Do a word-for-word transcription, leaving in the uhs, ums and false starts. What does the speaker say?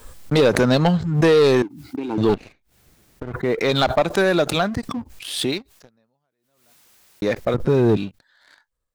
Mira, tenemos de, de las dos. Porque en la parte del Atlántico, sí, tenemos, ya es parte del,